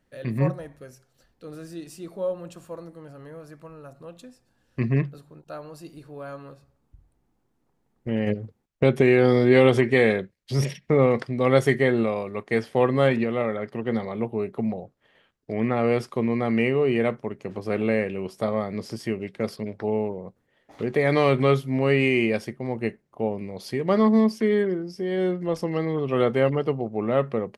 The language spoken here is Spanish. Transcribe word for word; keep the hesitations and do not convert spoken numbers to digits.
el uh-huh. Fortnite, pues. Entonces sí, sí juego mucho Fortnite con mis amigos, así por las noches. Uh-huh. Nos juntamos y, y jugamos. Eh, fíjate, yo, yo ahora sí que, no, no ahora sí que lo, lo que es Fortnite, yo la verdad creo que nada más lo jugué como una vez con un amigo y era porque pues a él le, le gustaba, no sé si ubicas un juego, ahorita ya no, no es muy así como que conocido, bueno, no, sí, sí es más o menos relativamente popular, pero